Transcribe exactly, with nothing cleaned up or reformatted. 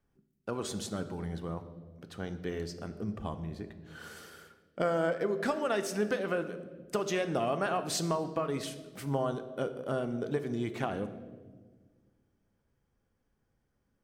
There was some snowboarding as well, between beers and umpire music. Uh, it culminated in a bit of a dodgy end, though. I met up with some old buddies from mine uh, um, that live in the U K.